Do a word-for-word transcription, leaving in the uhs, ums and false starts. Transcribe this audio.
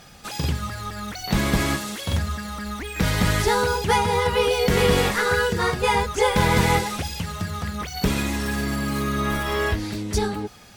Don't bury me, I'm not yet dead. Don't